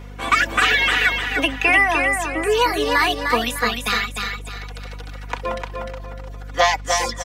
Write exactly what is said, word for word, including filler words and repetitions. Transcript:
The girls really like boys like that. That's